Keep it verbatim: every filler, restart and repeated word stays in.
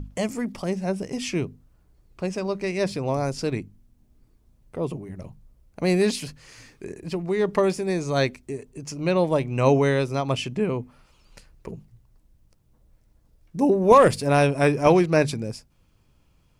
Every place has an issue. Place I look at yesterday, Long Island City. Girl's a weirdo. I mean, it's just, it's a weird person. Is like it's in the middle of like nowhere. There's not much to do. Boom. The worst, and I I always mention this.